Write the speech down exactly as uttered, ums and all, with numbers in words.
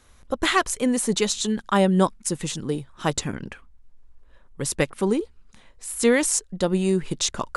But perhaps in this suggestion I am not sufficiently high-toned. Respectfully, Cyrus W. Hitchcock.